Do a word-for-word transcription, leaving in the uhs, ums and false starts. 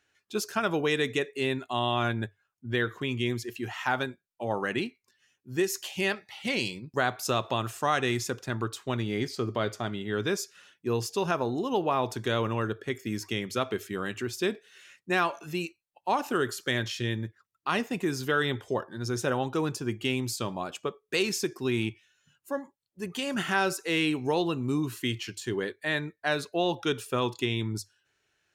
just kind of a way to get in on their Queen games if you haven't already. This campaign wraps up on Friday, September twenty-eighth. So that by the time you hear this, you'll still have a little while to go in order to pick these games up if you're interested. Now, the author expansion, I think, is very important. And as I said, I won't go into the game so much, but basically, from the game has a roll and move feature to it. And as all good Feld games